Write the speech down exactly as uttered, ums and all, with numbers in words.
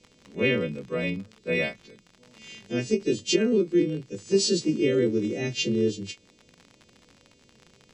where in the brain they acted. And I think there's general agreement that this is the area where the action is. And